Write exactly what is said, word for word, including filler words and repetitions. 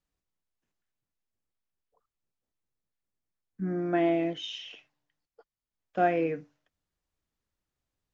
ماشي. طيب.